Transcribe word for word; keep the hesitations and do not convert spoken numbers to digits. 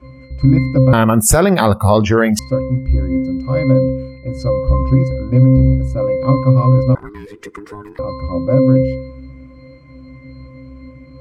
to lift the ban on selling alcohol during certain periods in Thailand. In some countries, limiting selling alcohol is not related to controlling alcohol beverage.